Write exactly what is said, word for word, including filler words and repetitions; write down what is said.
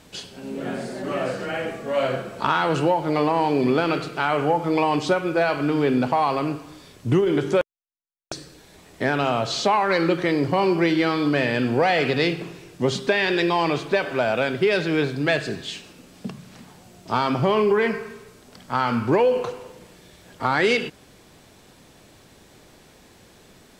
Yes. Right, right, right. I was walking along Lenox, I was walking along seventh Avenue in Harlem during the thirties, and a sorry-looking, hungry young man, raggedy, was standing on a stepladder, and here's his message. I'm hungry, I'm broke, I eat